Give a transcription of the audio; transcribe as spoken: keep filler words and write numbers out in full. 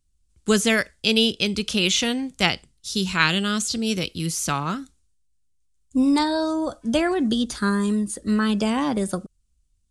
Was there any indication that he had an ostomy that you saw? No, there would be times. My dad is a